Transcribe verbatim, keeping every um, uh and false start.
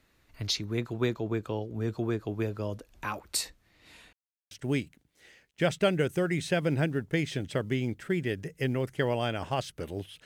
And she wiggle, wiggle, wiggle, wiggle, wiggle, wiggled out. Last week, just under three thousand seven hundred patients are being treated in North Carolina hospitals